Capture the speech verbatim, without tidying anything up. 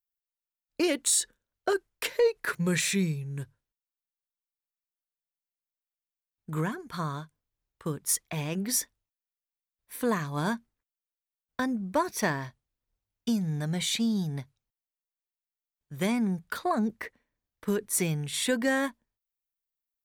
It's a cake machine. Grandpa puts eggs, flour and butter in the machine. Then Clunk puts in sugar,